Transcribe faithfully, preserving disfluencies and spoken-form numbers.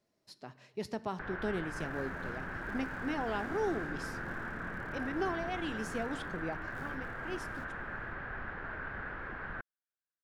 jos tapahtuu todellisia voittoja. Me, me ollaan ruumis. Emme me ole erillisiä uskovia, vaan me Kristus.